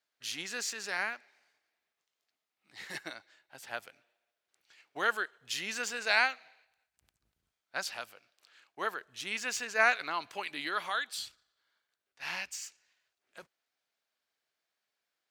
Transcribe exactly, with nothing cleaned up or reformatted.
Jesus is at, that's heaven. Wherever Jesus is at, that's heaven. Wherever Jesus is at, and now I'm pointing to your hearts, that's